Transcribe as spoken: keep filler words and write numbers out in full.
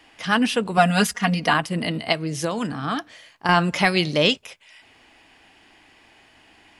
amerikanische Gouverneurskandidatin in Arizona, ähm, Kari Lake,